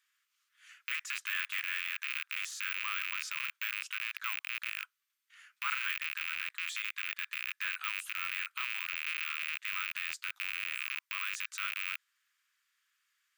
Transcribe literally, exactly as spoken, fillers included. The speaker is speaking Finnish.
Metsästäjäkeräilijät eivät missään maailmassa ole perustaneet kaupunkeja. Parhaiten tämä näkyy siitä, mitä tiedetään Australian aboriginaalien tilanteesta, kun eurooppalaiset saapuvat